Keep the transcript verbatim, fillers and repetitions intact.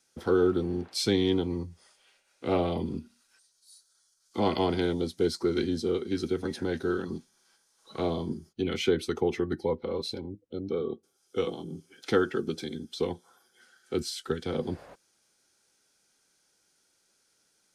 I've heard and seen and um, on on him is basically that he's a he's a difference maker and um, you know, shapes the culture of the clubhouse and and the um, character of the team. So it's great to have him.